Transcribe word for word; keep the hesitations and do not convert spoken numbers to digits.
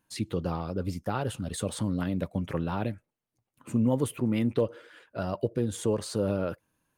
sito da, da visitare, su una risorsa online da controllare, sul nuovo strumento uh, open source uh,